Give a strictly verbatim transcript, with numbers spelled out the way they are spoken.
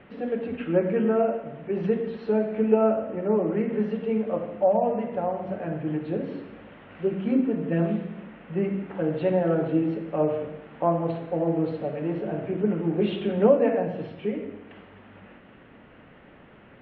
Systematic, regular visit, circular, you know, revisiting of all the towns and villages. They keep with them the uh, genealogies of almost all those families, and people who wish to know their ancestry